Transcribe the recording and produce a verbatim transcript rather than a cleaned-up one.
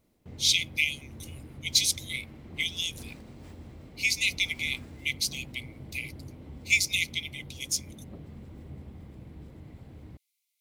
shut down corner, which is great. You love that. He's not going to get mixed up in tackling. He's not going to be blitzing the